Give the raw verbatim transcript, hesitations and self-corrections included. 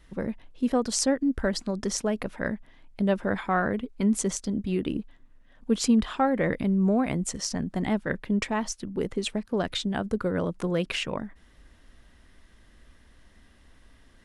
He felt a certain personal dislike of her, and of her hard, insistent beauty, which seemed harder and more insistent than ever contrasted with his recollection of the girl of the lake shore.